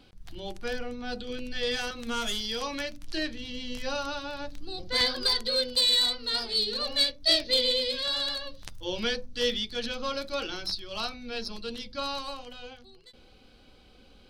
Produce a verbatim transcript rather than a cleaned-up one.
Mon père m'a donné un mari, oh mette via. Mon père m'a donné un mari, oh mette via. Oh mette vie que je vole colin sur la maison de Nicole.